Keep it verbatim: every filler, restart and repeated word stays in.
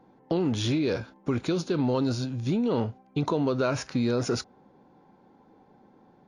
Um dia, porque os demônios vinham incomodar as crianças